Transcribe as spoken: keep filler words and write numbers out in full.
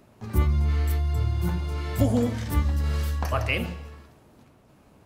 Huhu. Martin?